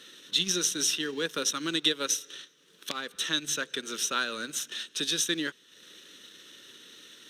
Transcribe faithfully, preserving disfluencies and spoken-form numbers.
Jesus is here with us. I'm going to give us five, ten seconds of silence to just in your